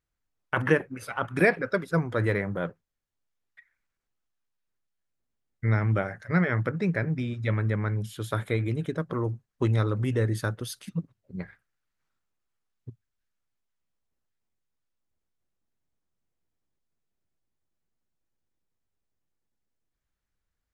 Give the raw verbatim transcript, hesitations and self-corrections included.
Upgrade, bisa upgrade atau bisa mempelajari yang baru. Nambah, karena memang penting kan di zaman-zaman susah kayak gini kita perlu punya lebih dari satu skill. Ya.